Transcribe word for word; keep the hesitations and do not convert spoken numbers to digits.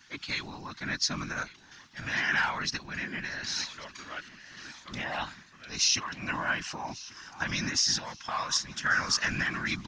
Okay, well, looking at some of the man hours that went into this. Yeah, they shortened the rifle. I mean, this is all polished internals and then rebuilt.